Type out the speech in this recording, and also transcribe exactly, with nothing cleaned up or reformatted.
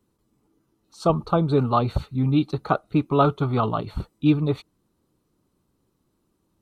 Sometimes in life you need to cut people out of your life, even if